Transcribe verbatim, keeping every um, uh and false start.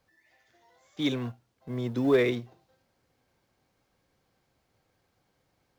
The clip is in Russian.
фильм мидуэй